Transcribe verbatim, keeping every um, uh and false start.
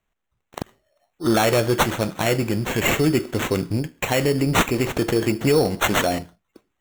Leider wird sie von einigen für schuldig befunden, keine linksgerichtete Regierung zu sein.